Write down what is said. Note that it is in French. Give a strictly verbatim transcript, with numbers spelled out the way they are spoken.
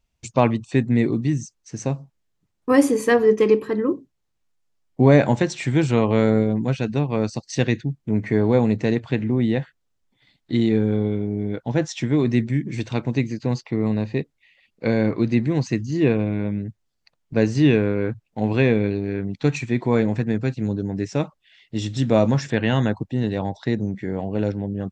Je parle vite fait de mes hobbies, c'est ça? Ouais, c'est ça, vous êtes allé près de l'eau? Ouais, en fait, si tu veux, genre, euh, moi j'adore euh, sortir et tout. Donc, euh, ouais, on était allé près de l'eau hier. Et euh, en fait, si tu veux, au début, je vais te raconter exactement ce qu'on a fait. Euh, au début, on s'est dit, euh, vas-y, euh, en vrai, euh, toi, tu fais quoi? Et en fait, mes potes, ils m'ont demandé ça. Et j'ai dit, bah, moi, je fais rien. Ma copine, elle est rentrée. Donc, euh, en vrai, là, je m'ennuie un